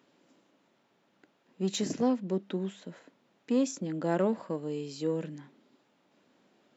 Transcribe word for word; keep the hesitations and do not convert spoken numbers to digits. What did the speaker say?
вячеслав бутусов песня гороховые зерна